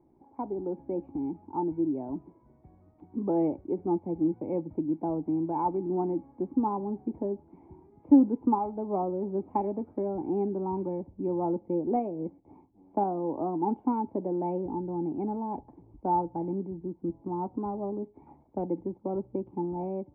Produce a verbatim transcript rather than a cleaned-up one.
probably a little section on the video, but it's gonna take me forever to get those in. But I really wanted the small ones because, two, the smaller the rollers, the tighter the curl, and the longer your roller set lasts. So um, I'm trying to delay on doing the interlock. So I was like, let me just do some small, small rollers so that this roller set can last